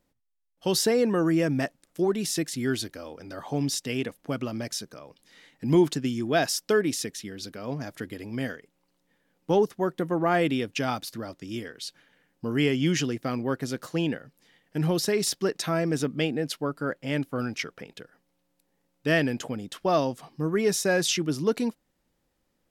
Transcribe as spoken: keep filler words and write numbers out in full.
Jose and Maria met forty-six years ago in their home state of Puebla, Mexico, and moved to the U S thirty-six years ago after getting married. Both worked a variety of jobs throughout the years. Maria usually found work as a cleaner, and Jose split time as a maintenance worker and furniture painter. Then, in twenty twelve, Maria says she was looking